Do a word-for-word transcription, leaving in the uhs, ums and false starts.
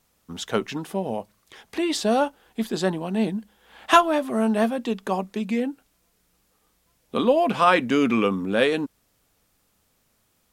coach and four. Please, sir, if there's anyone in, how ever and ever did God begin? The Lord High Doodlem lay in